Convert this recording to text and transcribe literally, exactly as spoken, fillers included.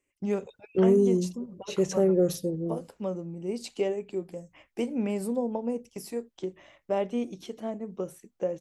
Ya önden Ay, geçtim, şeytan bakmadım. görsün ya. Bakmadım bile, hiç gerek yok yani. Benim mezun olmama etkisi yok ki. Verdiği iki tane basit ders.